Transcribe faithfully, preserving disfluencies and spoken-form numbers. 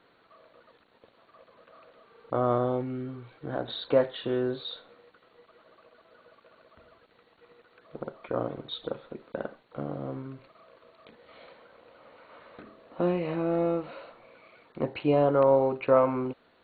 Um, I have sketches, drawing stuff like that. Um, I have a piano, drums,